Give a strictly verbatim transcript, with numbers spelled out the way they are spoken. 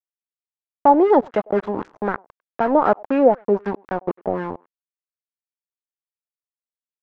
For me, a strategy is smart, but not a prerequisite for good sales.